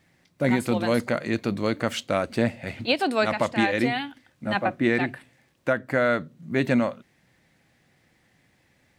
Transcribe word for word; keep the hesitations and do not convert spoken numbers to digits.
Tak je to, dvojka, je to dvojka v štáte. Je to dvojka na papieri, v štáte. Na, na papieri. Tak, tak viete, no,